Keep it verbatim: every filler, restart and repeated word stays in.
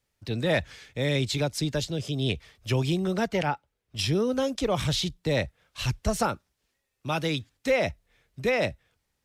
ってんで、えー、いちがつついたちの日にジョギングがてら十何キロ走って八田山まで行って、で